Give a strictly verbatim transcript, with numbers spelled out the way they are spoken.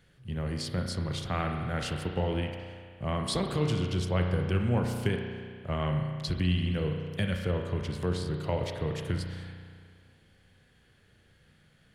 You know, he spent so much time in the National Football League. Um, some coaches are just like that. They're more fit um, to be, you know, N F L coaches versus a college coach, because